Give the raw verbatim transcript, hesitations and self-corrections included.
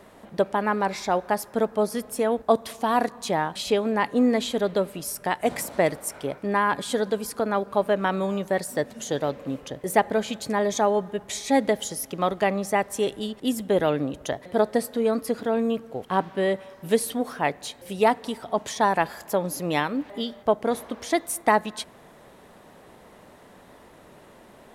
do pana marszałka z propozycją otwarcia się na inne środowiska eksperckie. Na środowisko naukowe mamy Uniwersytet Przyrodniczy. Zaprosić należałoby przede wszystkim organizacje i izby rolnicze, protestujących rolników, aby wysłuchać, w jakich obszarach chcą zmian i po prostu przedstawić